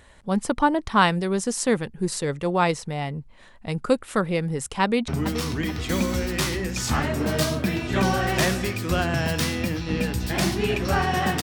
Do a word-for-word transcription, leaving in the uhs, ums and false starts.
Once upon a time there was a servant who served a wise man, and cooked for him his cabbage. I will rejoice, I will rejoice, and be glad in it, and be glad.